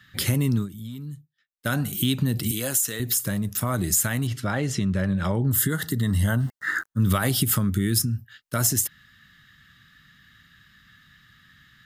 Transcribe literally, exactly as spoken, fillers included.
Kenne nur ihn, dann ebnet er selbst deine Pfade. Sei nicht weise in deinen Augen, fürchte den Herrn und weiche vom Bösen. Das ist